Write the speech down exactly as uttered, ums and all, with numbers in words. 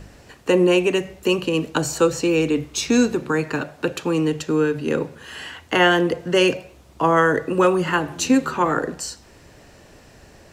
the negative thinking associated to the breakup between the two of you. And they are, when we have two cards,